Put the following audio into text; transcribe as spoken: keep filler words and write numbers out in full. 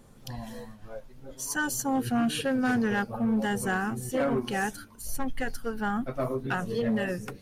cinq cent vingt chemin de la Combe d'Azard, zéro quatre, cent quatre-vingts à Villeneuve